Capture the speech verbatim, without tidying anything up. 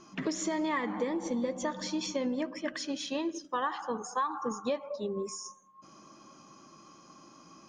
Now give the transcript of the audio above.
Ussan iɛeddan tella d taqcict am yakk tiqcicin, tefṛeḥ, teḍṣa, tezga deg imi-s.